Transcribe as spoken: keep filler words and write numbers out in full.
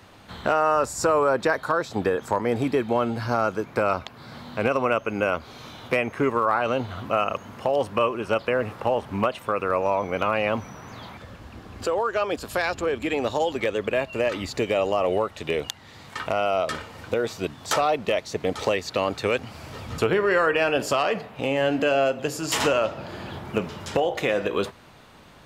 Uh, so uh, Jack Carson did it for me, and he did one uh, that uh, another one up in uh, Vancouver Island. Uh, Paul's boat is up there, and Paul's much further along than I am. So origami is a fast way of getting the hull together, but after that you still got a lot of work to do. Uh, there's the side decks that have been placed onto it. So here we are down inside, and uh, this is the, the bulkhead that was